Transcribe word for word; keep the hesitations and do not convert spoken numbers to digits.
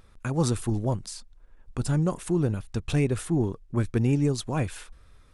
I was a fool once, but I'm not fool enough to play the fool with Beneliel's wife.